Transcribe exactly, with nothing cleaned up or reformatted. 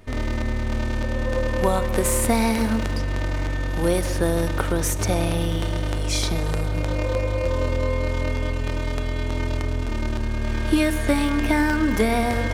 Walk the sand with a crustacean. You think I'm dead,